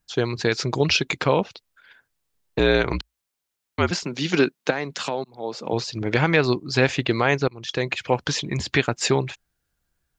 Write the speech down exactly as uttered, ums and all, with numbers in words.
Also wir haben uns ja jetzt ein Grundstück gekauft äh, und mal wissen, wie würde dein Traumhaus aussehen? Weil wir haben ja so sehr viel gemeinsam und ich denke, ich brauche ein bisschen Inspiration.